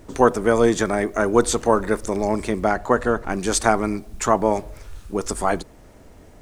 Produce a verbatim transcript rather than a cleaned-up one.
support the village, and I, I would support it if the loan came back quicker. I'm just having trouble with the five